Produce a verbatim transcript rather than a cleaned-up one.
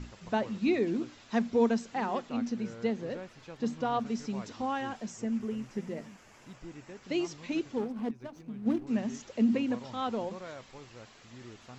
But you have brought us out into this desert to starve this entire assembly to death. These people had just witnessed and been a part of